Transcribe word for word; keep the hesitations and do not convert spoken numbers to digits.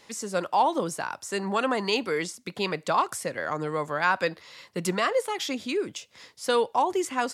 services on all those apps. And one of my neighbors became a dog sitter on the Rover app, and the demand is actually huge. So all these households